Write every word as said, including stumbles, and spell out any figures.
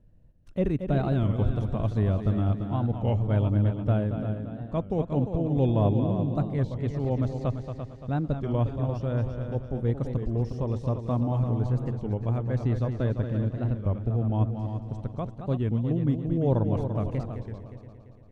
Erittäin ajankohtaista asiaa tänään aamukohveilla, nimittäin katot on pullollaan lunta Keski-Suomessa. Lämpötila nousee loppuviikosta plussalle, saattaa mahdollisesti tulla vähän vesisateitakin. Nyt lähdetään puhumaan tuosta kattojen lumikuormasta.